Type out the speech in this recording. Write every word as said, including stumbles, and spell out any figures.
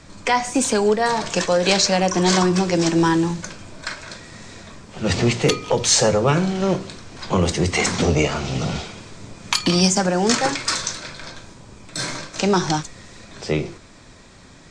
Casi segura que podría llegar a tener lo mismo que mi hermano. ¿Lo estuviste observando o lo estuviste estudiando? ¿Y esa pregunta? ¿Qué más da? Sí.